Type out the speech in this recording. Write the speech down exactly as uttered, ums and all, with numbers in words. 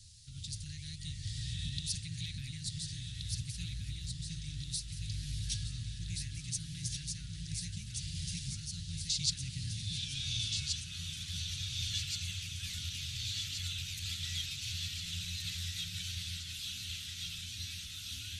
कुछ इस तरह का है कि दो सेकंड के लिए एक आइडिया सोचते हैं, सोचते हैं एक आइडिया सोचते तीन दोस्त पूरी रैली के सामने इस तरह से आपने जैसे कि एक बड़ा सा कोई शीशा लेके जाए,